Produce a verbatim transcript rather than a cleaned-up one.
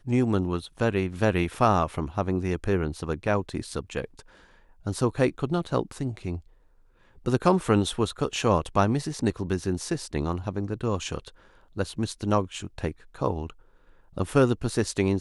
Newman was very, very far from having the appearance of a gouty subject, and so Kate could not help thinking. But the conference was cut short by Missus Nickleby's insisting on having the door shut, lest Mister Noggs should take cold, and further persisting in